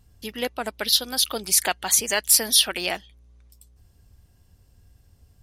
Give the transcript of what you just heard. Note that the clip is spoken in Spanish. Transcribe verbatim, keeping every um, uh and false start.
Para personas con discapacidad sensorial.